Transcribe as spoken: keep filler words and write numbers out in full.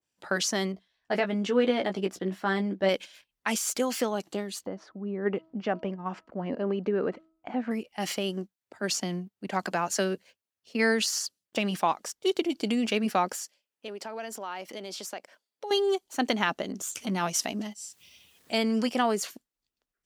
person. Like, I've enjoyed it. I think it's been fun, but I still feel like there's this weird jumping off point, and we do it with every effing person we talk about. So here's Jamie Foxx. Do, do, do, do, do, Jamie Foxx. And we talk about his life, and it's just like, boing, something happens, and now he's famous. And we can always